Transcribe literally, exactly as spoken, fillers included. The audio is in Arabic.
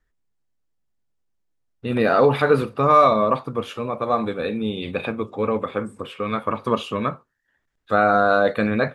يعني اول حاجه زرتها رحت برشلونه طبعا، بما اني بحب الكوره وبحب برشلونه فرحت برشلونه. فكان هناك